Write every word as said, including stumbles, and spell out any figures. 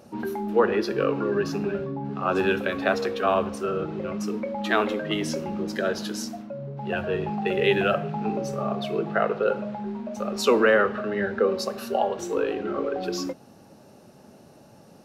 four days ago, real recently. Uh, they did a fantastic job. It's a, you know, it's a challenging piece, and those guys just, yeah, they, they ate it up. And was, uh, I was really proud of it. It's uh, so rare a premiere goes like flawlessly, you know, it just,